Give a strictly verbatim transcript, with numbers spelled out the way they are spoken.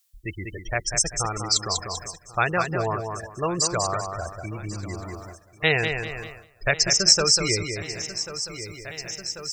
to keep the Texas economy strong. Find out more at lone star dot e d u and Texas Association.